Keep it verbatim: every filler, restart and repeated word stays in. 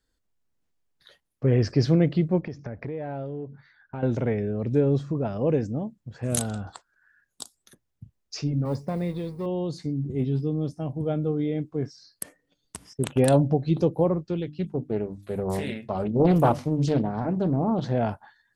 Pues es que es un equipo que está creado alrededor de dos jugadores, ¿no? O sea, si no están ellos dos, si ellos dos no están jugando bien, pues se queda un poquito corto el equipo, pero, pero Sí, va bien, va funcionando, ¿no? O sea,